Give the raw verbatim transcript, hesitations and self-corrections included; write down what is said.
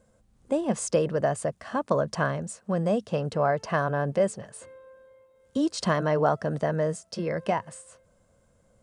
They have stayed with us a couple of times when they came to our town on business. Each time I welcomed them as dear guests.